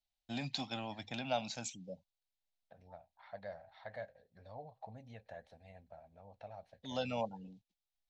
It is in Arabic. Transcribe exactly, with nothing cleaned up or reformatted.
كلمته غير هو بيكلمنا عن المسلسل ده. لا، حاجة حاجة اللي هو الكوميديا بتاعت زمان بقى، اللي هو طلعت الله زكريا. ينور عليك.